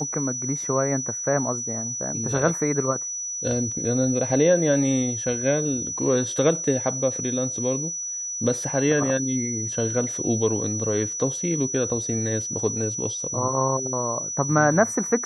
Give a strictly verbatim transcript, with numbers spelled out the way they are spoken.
ممكن ما تجيليش شويه، انت فاهم قصدي يعني، فاهم انت شغال في ايه دلوقتي؟ يعني انا حاليا يعني شغال كو- اشتغلت حبة فريلانس برضو. بس حاليا اه. يعني شغال في اوبر وان درايف، توصيل وكده، توصيل ناس، باخد ناس بوصلهم. اه طب ما نفس الفكره